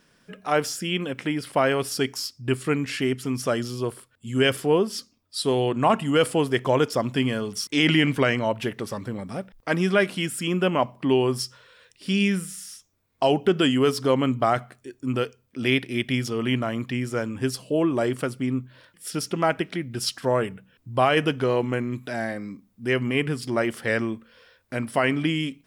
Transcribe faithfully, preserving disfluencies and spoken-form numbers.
I've seen at least five or six different shapes and sizes of U F Os. So not U F Os, they call it something else, alien flying object or something like that. And he's like, he's seen them up close. He's outed the U S government back in the late eighties, early nineties, and his whole life has been systematically destroyed by the government, and they've made his life hell. And finally,